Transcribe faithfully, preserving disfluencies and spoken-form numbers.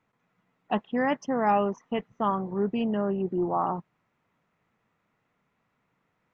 Akira Terao's hit song Ruby no Yubiwa.